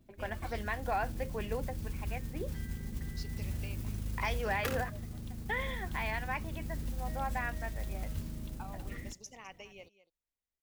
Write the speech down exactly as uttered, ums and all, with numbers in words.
الكنافه بالمانجا قصدك واللوتس والحاجات دي. مش الترندات. ايوه ايوه ايوه انا معاكي جدا في الموضوع ده عامه يعني. او البسبوسه العاديه